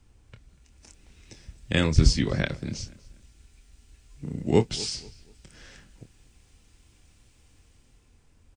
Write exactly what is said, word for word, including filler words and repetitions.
And let's just see what happens. Whoops.